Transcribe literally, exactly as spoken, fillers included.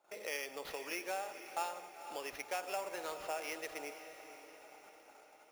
eh, nos obliga a modificar la ordenanza y en definitiva